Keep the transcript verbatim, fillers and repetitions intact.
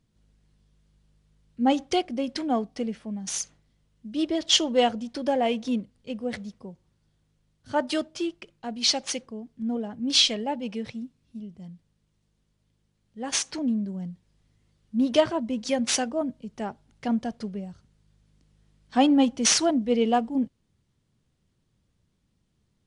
Maitek deitu nau telefonaz. Bi bertso behar ditudala egin eguerdiko. Radiotik abisatzeko nola Michel Labegeri hilden. Lastu ninduen. Nigara begian zagon eta kantatu behar. Hain maite zuen bere lagun